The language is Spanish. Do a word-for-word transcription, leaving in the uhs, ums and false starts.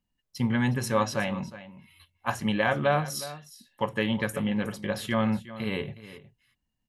Simplemente se basa en asimilarlas por técnicas también de respiración, eh,